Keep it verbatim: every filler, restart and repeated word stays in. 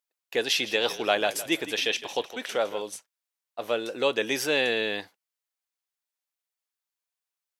כאיזושהי דרך אולי להצדיק את זה שיש פחות quick travels, אבל לא יודע, לי זה